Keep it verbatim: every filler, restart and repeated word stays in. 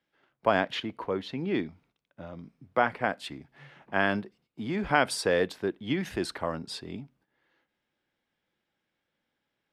by actually quoting you, um, back at you. And you have said that youth is currency,